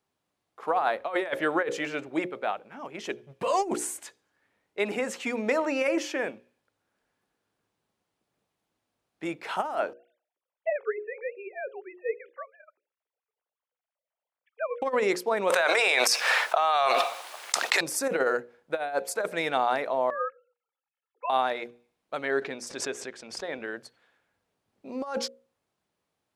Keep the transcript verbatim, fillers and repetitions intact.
Cry. Oh yeah, if you're rich, you should weep about it. No, he should boast in his humiliation. Because everything that he has will be taken from him. Now, before we explain what that means, um, consider that Stephanie and I are, by American statistics and standards, much